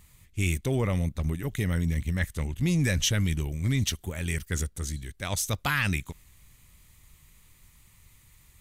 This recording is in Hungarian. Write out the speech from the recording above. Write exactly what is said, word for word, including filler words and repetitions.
hét óra, mondtam, hogy oké, okay, mert mindenki megtanult mindent, semmi dolgunk nincs, akkor elérkezett az idő. Te azt a pánikot